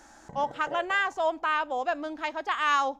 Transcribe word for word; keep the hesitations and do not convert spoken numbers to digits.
อกหักแล้วหน้าโทรมตาโบแบบมึงใครเขาจะเอา